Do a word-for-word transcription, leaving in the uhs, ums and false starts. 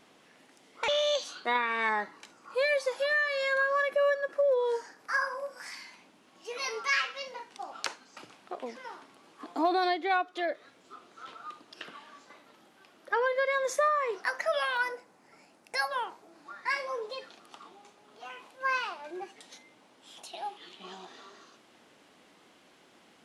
There. Here's here I am. I want to go in the pool. Oh, you can dive in the pool. Uh-oh. Hold on, I dropped her. I want to go down the slide. Oh, come on. Come on. I will get your friend. Tail. Tail.